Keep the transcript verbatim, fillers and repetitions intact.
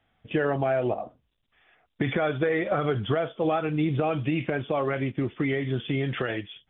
Jeremiah Love, because they have addressed a lot of needs on defense already through free agency and trades.